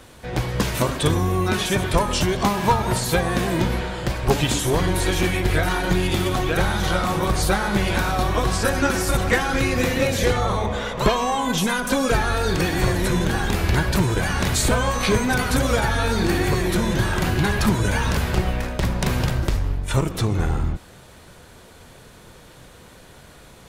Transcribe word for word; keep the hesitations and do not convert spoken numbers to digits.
Fortuna się toczy owocem, póki słońce ziemię karmi i obdarza owocami, a owoce nas sotkami wywiezą. Bądź naturalny, natura, sok naturalny, fortuna, natura, fortuna.